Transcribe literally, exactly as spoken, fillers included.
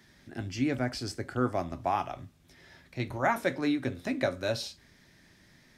and g of x is the curve on the bottom. Okay, graphically you can think of this